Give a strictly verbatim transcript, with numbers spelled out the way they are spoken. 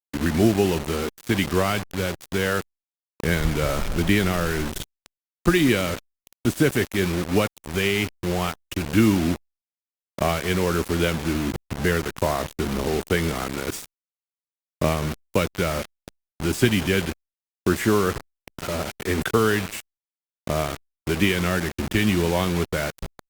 removal of the city garage that's there, and uh, the D N R is pretty uh, specific in what they want to do uh, in order for them to bear the cost and the whole thing on this. Um, but uh, the city did, for sure, uh, encourage uh, the D N R to continue along with that